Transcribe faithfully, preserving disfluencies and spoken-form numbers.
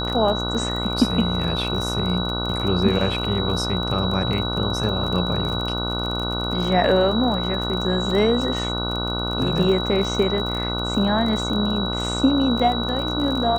postos. Sim, acho que sim. Inclusive, acho que você então amaria, então, sei lá, Nova York. Já amo, já fui duas vezes. Iria a terceira, assim, olha, se me, se me der dois mil dólares